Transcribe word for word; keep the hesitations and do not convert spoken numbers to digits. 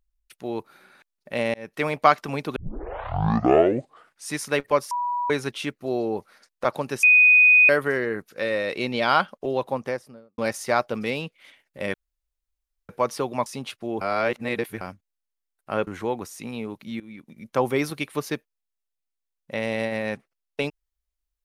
tipo, é, tem um impacto muito grande. Se isso daí pode ser coisa tipo, tá acontecendo no server é, N A ou acontece no, no S A também, é, pode ser alguma assim, tipo, a, a, o jogo, assim, e, e, e talvez o que, que você é, tem